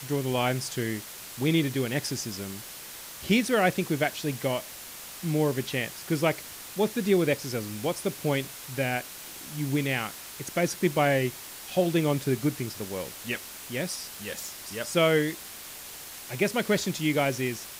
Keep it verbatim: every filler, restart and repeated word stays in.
draw the lines to, we need to do an exorcism. Here's where I think we've actually got more of a chance. Because, like, what's the deal with exorcism? What's the point that you win out? It's basically by holding on to the good things of the world. Yep. Yes? Yes. Yep. So, I guess my question to you guys is,